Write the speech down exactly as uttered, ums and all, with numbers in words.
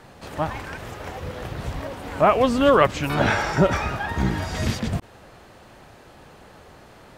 Wow. That was an eruption.